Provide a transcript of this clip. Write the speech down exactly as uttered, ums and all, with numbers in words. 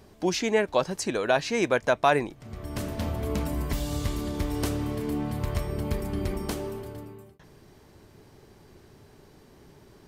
পুষিয়ে নেওয়ার কথা ছিল রাশিয়া, এবার তা পারেনি।